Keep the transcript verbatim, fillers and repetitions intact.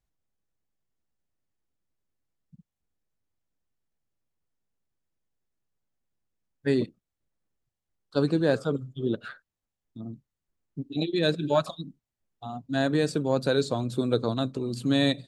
भाई कभी कभी ऐसा मुझे भी लगता है। हाँ, मैंने भी ऐसे बहुत सारे, हाँ मैं भी ऐसे बहुत सारे सॉन्ग सुन रखा हूँ ना, तो उसमें